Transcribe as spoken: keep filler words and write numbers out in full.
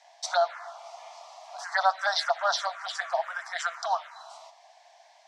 Step. As you can attach the pressure using the communication tool.